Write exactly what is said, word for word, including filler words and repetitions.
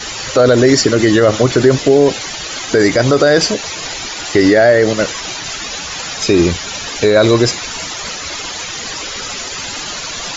todas las leyes, sino que llevas mucho tiempo dedicándote a eso, que ya es una... Sí, es algo que...